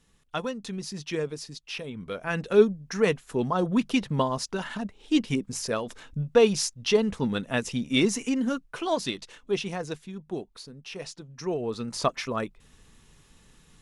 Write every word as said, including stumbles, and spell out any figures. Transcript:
I went to Missus Jervis's chamber, and, oh dreadful, my wicked master had hid himself, base gentleman as he is, in her closet, where she has a few books and chest of drawers and such like.